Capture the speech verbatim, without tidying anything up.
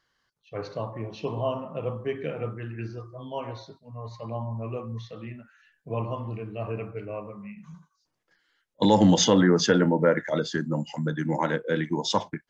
So I stop here. Subhan Rabbika Rabbil Izzat Amma Yasifuna wa Salamun ala al-Mursaleen walhamdulillahi Rabbil Alameen. اللهم صل وسلم وبارك على سيدنا محمد وعلى آله وصحبه